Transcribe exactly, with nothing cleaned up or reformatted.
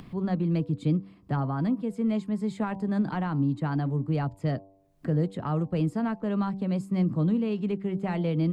bulunabilmek için davanın kesinleşmesi şartının aranmayacağına vurgu yaptı. Kılıç, Avrupa İnsan Hakları Mahkemesi'nin konuyla ilgili kriterlerinin